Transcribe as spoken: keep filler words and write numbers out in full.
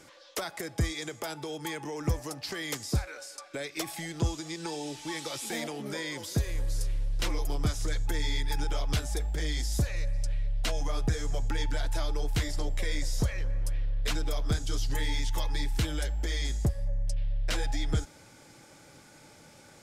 Back a date in a band, or me and bro love run trains. Like if you know then you know, we ain't gotta say no names. Pull up my man select Bane, in the dark man set pace. Go round there with my blade, blacked out, no face, no case. In the dark man just rage, got me feeling like Bane. And the demon